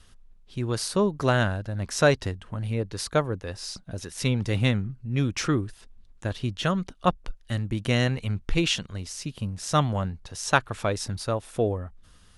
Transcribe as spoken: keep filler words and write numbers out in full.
He was so glad and excited when he had discovered this, as it seemed to him, new truth, that he jumped up and began impatiently seeking someone to sacrifice himself for.